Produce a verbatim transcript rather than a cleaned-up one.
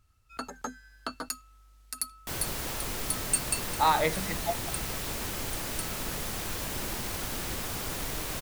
Ah, eso sí está.